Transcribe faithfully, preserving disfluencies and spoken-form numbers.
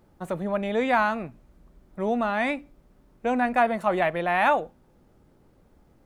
อ่านสือพิมพ์วันนี้หรือยังรู้ไหมเรื่องนั้นกลายเป็นข่าวใหญ่ไปแล้ว